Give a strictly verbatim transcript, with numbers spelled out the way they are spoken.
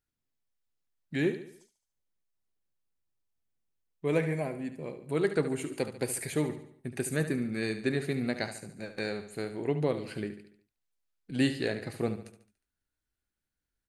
ايه؟ بقول لك هنا عبيد، اه بقول لك. طب وشو، طب بس كشغل انت سمعت ان الدنيا فين هناك احسن، آه، في اوروبا ولا الخليج؟ ليك يعني كفرونت.